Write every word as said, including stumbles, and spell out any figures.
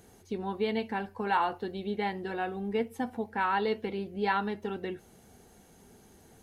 viene calcolato dividendo la lunghezza focale per il diametro del